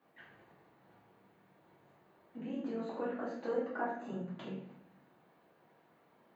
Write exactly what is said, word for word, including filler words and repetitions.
видео сколько стоят картинки